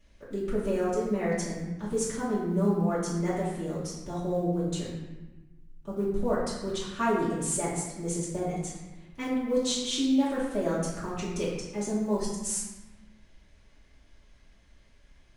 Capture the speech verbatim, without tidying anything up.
prevailed at Meryton of his coming no more to Netherfield the whole winter, a report which highly incensed Missus Bennet, and which she never failed to contradict as a most